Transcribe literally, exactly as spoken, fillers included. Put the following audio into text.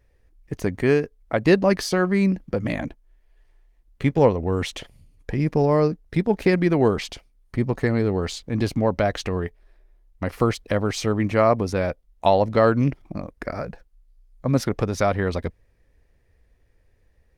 It's a good, I did like serving, but man, people are the worst. People are, people can be the worst. People can be the worst. And just more backstory. My first ever serving job was at Olive Garden. Oh God. I'm just going to put this out here as like a